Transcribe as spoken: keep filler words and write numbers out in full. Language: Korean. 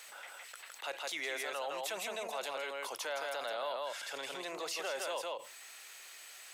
받기 위해서는 엄청 힘든 과정을 거쳐야 하잖아요. 저는 힘든 거 싫어해서